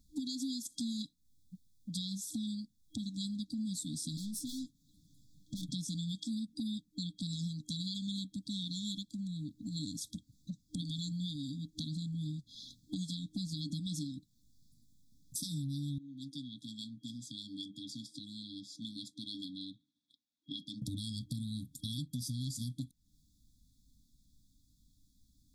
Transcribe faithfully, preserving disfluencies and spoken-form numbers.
Por eso es que ya están perdiendo como su esencia, porque si no me equivoco, lo que la gente le llama la época dorada era como las primeras nueve o terceras nueve, y ya pues ya es demasiado. Sí, hubo un momento en el que ya empieza a inventarse historias nuevas para llenar la temporada, pero el año pasado esa época